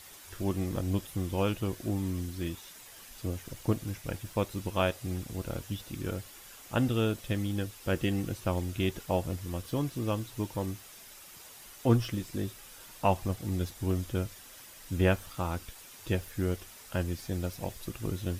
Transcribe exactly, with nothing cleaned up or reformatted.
Methoden man nutzen sollte, um sich zum Beispiel auf Kundengespräche vorzubereiten oder wichtige andere Termine, bei denen es darum geht, auch Informationen zusammenzubekommen. Und schließlich auch noch um das berühmte Wer fragt, der führt, ein bisschen das aufzudröseln.